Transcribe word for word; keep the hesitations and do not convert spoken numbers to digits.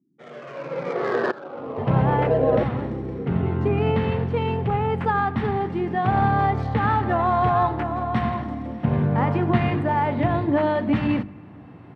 爱情会在任何地方